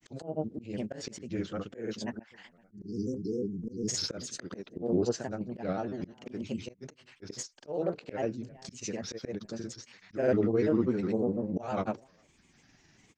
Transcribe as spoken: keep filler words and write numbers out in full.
Es todo lo que alguien quisiera hacer. Entonces, luego lo veo y digo, wow.